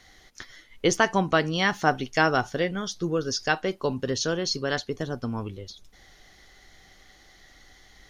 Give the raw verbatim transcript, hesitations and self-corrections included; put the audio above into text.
Esta compañía fabricaba frenos, tubos de escape, compresores y varias piezas de automóviles.